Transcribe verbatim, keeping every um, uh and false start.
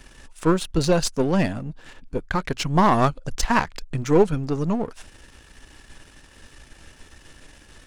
first possessed the land, but Kakechama attacked and drove him to the north.